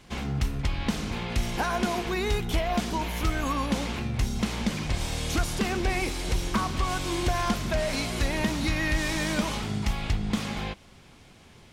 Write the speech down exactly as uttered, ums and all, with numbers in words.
I know we can pull through. Trust in me, I'll put my faith in you.